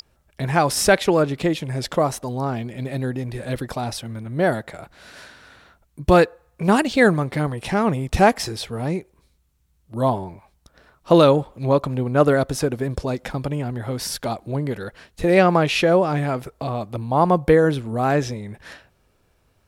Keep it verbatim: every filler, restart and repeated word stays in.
and how sexual education has crossed the line and entered into every classroom in America. But not here in Montgomery County, Texas, right? Wrong. Hello, and welcome to another episode of Impolite Company. I'm your host, Scott Wingerter. Today on my show, I have uh, the Mama Bears Rising